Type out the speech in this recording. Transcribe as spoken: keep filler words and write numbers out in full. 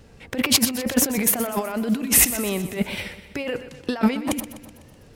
perché ci sono delle persone che stanno lavorando durissimamente per la vendita